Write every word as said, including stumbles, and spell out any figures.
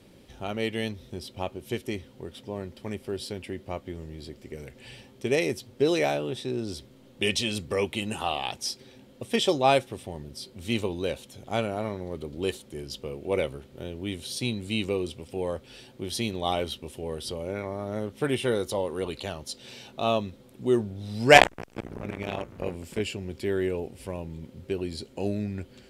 I'm Adrian, this is Pop at fifty. We're exploring twenty-first century popular music together. Today it's Billie Eilish's Bitches Broken Hearts. Official live performance, Vivo Lift. I don't, I don't know what the lift is, but whatever. Uh, we've seen Vivos before. We've seen lives before, so I, I'm pretty sure that's all it really counts. Um, we're rapidly running out of official material from Billie's own